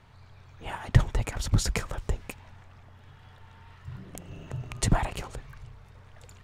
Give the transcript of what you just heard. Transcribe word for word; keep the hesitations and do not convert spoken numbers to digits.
Yeah, I don't think I'm supposed to kill that thing. Too bad I killed it.